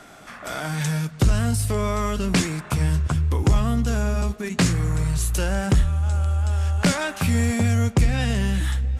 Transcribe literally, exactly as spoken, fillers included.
I had plans for the weekend, but wound up with you instead. Back here again,